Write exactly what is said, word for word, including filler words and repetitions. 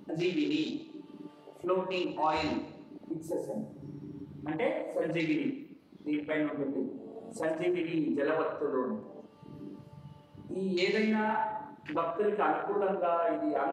Sanjeevini floating oil fixation అంటే సంజీవిని దీనిపైన ఉంటుంది. సంజీవిని జలవత్తులు. ఈ ఏదైనా భక్తులకి అనుకూలంగా ఇది